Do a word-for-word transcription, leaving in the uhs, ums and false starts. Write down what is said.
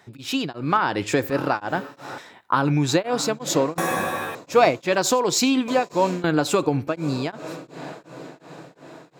vicina al mare, cioè Ferrara, al museo siamo solo noi. Cioè c'era solo Silvia con la sua compagnia